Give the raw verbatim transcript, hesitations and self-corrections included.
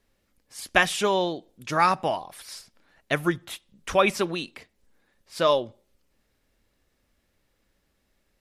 special drop-offs every t- twice a week. So